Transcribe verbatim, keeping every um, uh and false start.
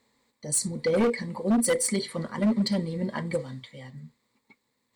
Das Modell kann grundsätzlich von allen Unternehmen angewandt werden.